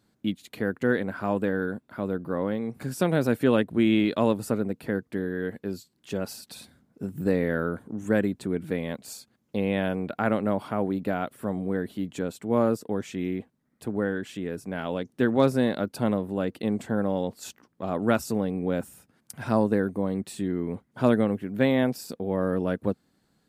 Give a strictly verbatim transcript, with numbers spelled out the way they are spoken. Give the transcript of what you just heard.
each character and how they're how they're growing. Because sometimes I feel like we all of a sudden the character is just there, ready to advance, and I don't know how we got from where he just was or she to where she is now. Like there wasn't a ton of like internal uh, wrestling with how they're going to how they're going to advance or like what